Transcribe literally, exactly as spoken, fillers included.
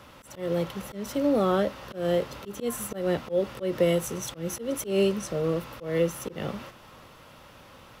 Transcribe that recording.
started liking Seventeen a lot, but B T S is like my old boy band since twenty seventeen, so of course, you know,